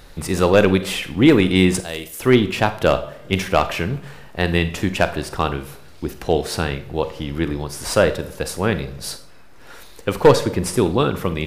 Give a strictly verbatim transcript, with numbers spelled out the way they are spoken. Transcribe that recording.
This is a letter which really is a three-chapter introduction, and then two chapters kind of with Paul saying what he really wants to say to the Thessalonians. Of course, we can still learn from the